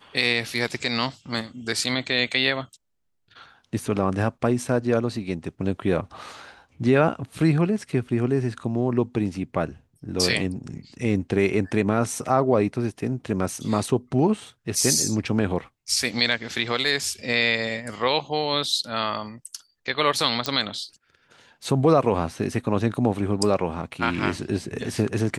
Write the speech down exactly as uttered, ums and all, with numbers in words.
Eh, fíjate que no, me, decime qué, qué lleva. Listo, la bandeja paisa lleva lo siguiente, ponle cuidado. Lleva frijoles, que frijoles es como lo principal. Lo, Sí. en- entre, entre más aguaditos estén, entre más, más sopudos estén, es S- mucho mejor. Sí, mira que frijoles eh, rojos, am, ¿qué color son, más o menos? Son bolas rojas, se, se conocen como frijol bola roja. Aquí Ajá, es, es, ya. es el es el